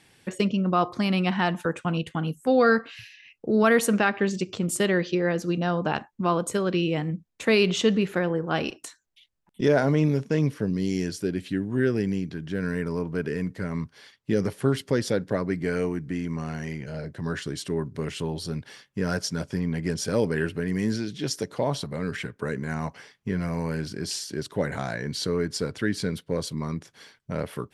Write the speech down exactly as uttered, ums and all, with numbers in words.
thinking about planning ahead for twenty twenty-four, what are some factors to consider here as we know that volatility and trade should be fairly light? Yeah, I mean, the thing for me is that if you really need to generate a little bit of income, you know, the first place I'd probably go would be my uh, commercially stored bushels. And, you know, that's nothing against elevators by any means. It's just the cost of ownership right now, you know, is is, is quite high. And so it's uh, three cents plus a month uh, for